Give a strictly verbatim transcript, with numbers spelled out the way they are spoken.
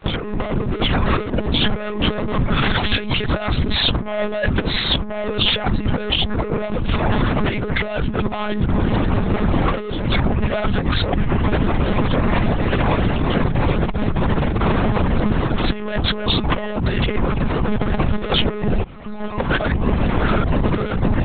Think it's asking small like the smallest chatty version of the world. People driving the mind. I think so. So you went to listen for what they did.